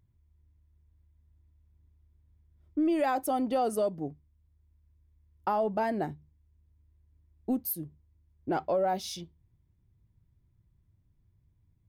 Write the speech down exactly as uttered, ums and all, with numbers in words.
Mmiri atọ ndị ọzọ bụ Albana, Utu na Orashi.